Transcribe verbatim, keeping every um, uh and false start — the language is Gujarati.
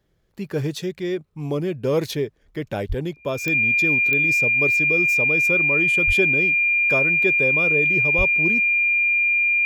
વ્યક્તિ કહે છે કે, મને ડર છે કે ટાઈટેનિક પાસે નીચે ઉતરેલી સબમર્સિબલ સમયસર મળી શકશે નહીં કારણ કે તેમાં રહેલી હવા પૂરી